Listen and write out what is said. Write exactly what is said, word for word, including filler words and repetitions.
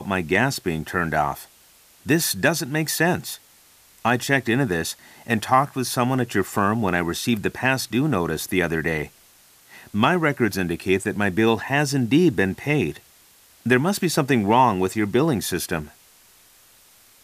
my gas being turned off. This doesn't make sense. I checked into this and talked with someone at your firm when I received the past due notice the other day. My records indicate that my bill has indeed been paid. There must be something wrong with your billing system.